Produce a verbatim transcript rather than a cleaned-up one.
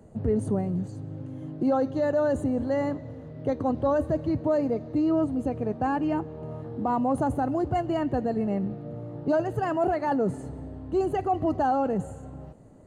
cumplir sueños. Y hoy quiero decirle que con todo este equipo de directivos, mi secretaria, vamos a estar muy pendientes del I N E M. Y hoy les traemos regalos, quince computadores.